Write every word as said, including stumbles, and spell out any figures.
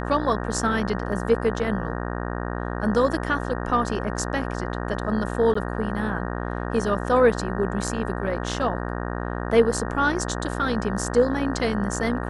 Cromwell presided as Vicar General, and though the Catholic party expected that on the fall of Queen Anne his authority would receive a great shock, they were surprised to find him still maintain the same